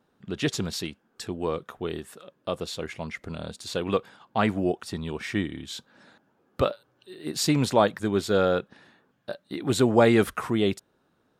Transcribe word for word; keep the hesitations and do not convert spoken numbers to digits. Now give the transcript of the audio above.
legitimacy to work with other social entrepreneurs to say, well, look, I've walked in your shoes. But it seems like there was a, it was a way of creating